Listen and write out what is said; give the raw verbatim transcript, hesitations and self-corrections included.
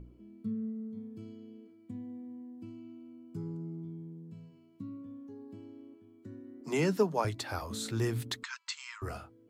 Near the White House lived Katira,